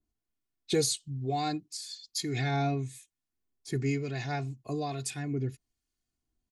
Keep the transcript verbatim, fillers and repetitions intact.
just want to have to be able to have a lot of time with their